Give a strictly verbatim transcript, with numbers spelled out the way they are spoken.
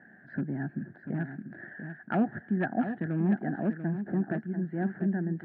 zu werfen. Auch diese Ausstellung nimmt ihren Ausgangspunkt bei diesen sehr fundamentalen